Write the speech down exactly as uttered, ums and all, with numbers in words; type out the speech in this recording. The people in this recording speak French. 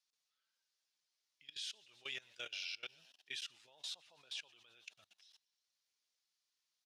Ils sont de moyenne d'âge jeune et souvent sans formation de management.